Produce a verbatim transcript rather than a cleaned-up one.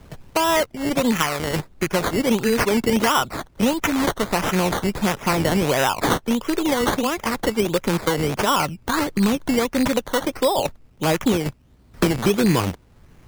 But you didn't hire me, because you didn't use LinkedIn Jobs. LinkedIn has professionals you can't find anywhere else, including those who aren't actively looking for a new job, but might be open to the perfect role, like me. In a given month,